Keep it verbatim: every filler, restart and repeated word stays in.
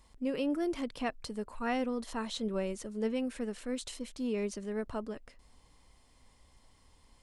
New England had kept to the quiet old-fashioned ways of living for the first fifty years of the Republic.